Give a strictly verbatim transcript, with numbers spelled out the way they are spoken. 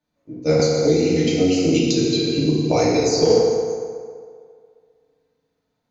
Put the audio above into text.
That's why he returns from Egypt to reply that so.